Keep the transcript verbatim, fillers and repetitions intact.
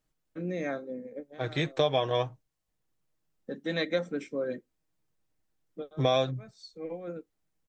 فاهمني يعني. اكيد طبعا اه. الدنيا قافلة شوية. ما فبس هو